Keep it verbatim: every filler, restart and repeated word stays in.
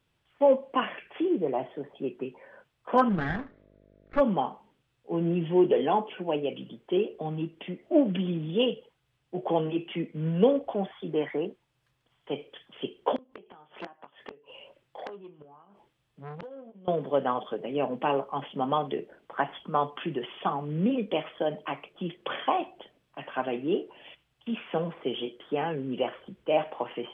font partie de la société. Comment, comment, au niveau de l'employabilité, on ait pu oublier ou qu'on ait pu non considérer cette, ces compétences-là, parce que, croyez-moi, bon nombre d'entre eux, d'ailleurs on parle en ce moment de pratiquement plus de cent mille personnes actives prêtes à travailler, qui sont cégepiens, universitaires, professionnels,